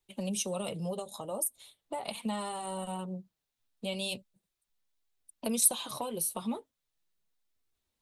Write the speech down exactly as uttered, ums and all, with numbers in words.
احنا نمشي وراء الموضة وخلاص. لا احنا يعني ده مش صح خالص، فاهمة؟